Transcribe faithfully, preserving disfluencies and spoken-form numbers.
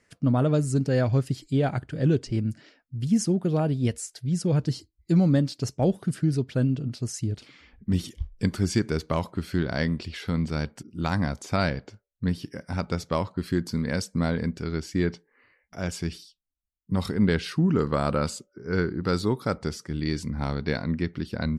Normalerweise sind da ja häufig eher aktuelle Themen. Wieso gerade jetzt? Wieso hat dich im Moment das Bauchgefühl so brennend interessiert? Mich interessiert das Bauchgefühl eigentlich schon seit langer Zeit. Mich hat das Bauchgefühl zum ersten Mal interessiert, als ich noch in der Schule war, das äh, über Sokrates gelesen habe, der angeblich einen